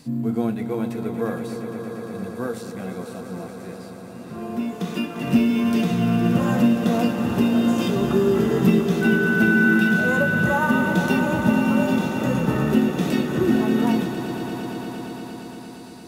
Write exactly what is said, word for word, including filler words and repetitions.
We're going to go into the verse, and the verse is going to go something like this.